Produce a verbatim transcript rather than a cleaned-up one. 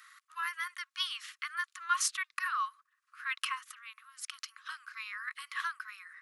Why then the beef, and let the mustard go, cried Catherine, who was getting hungrier and hungrier.